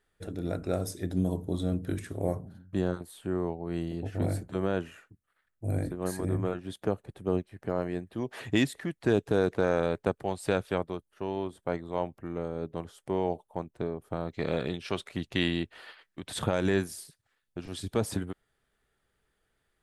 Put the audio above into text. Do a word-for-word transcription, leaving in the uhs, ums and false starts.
de la glace et de me reposer un peu, tu vois. Bien sûr, oui, je- Ouais, c'est dommage. C'est ouais, vraiment c'est... dommage. J'espère que tu vas récupérer bientôt. Et est-ce que tu as, pensé à faire d'autres choses, par exemple, euh, dans le sport, quand, euh, enfin, que- euh, une chose qui, qui, où tu serais à l'aise? Je ne sais pas si le